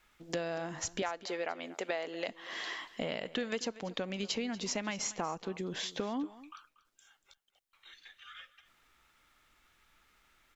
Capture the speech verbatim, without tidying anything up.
spiagge veramente belle. Eh, tu invece appunto mi dicevi non ci sei mai stato, giusto?